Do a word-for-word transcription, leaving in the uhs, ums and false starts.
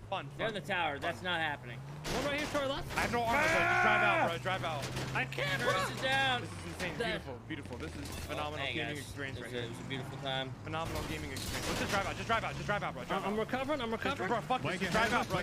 Fun, fun. They're in the tower. Fun. That's not happening. One right here to our left. I have no armor, so just drive out, bro. Drive out. I can't. First is down. This is insane. Beautiful, beautiful. This is phenomenal oh, gaming guys. experience right here. It was a beautiful time. Phenomenal gaming experience. Let's just drive out. Just drive out. Just drive out, bro. Drive I'm out. recovering. I'm recovering. Bro, fuck this. Just drive out, bro.